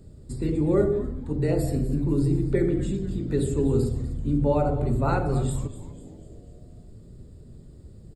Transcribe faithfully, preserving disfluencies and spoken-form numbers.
exterior pudessem, inclusive, permitir que pessoas, embora privadas de